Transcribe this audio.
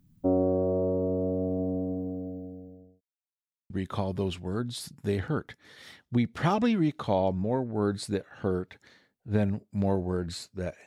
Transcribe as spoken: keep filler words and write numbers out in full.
Recall those words, they hurt. We probably recall more words that hurt than more words that